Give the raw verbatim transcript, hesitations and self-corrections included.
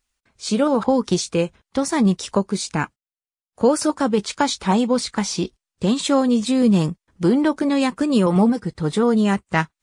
城を放棄して土佐に帰国した。高祖壁近し大母しかし、天正にじゅうねん、文禄の役に赴く途上にあった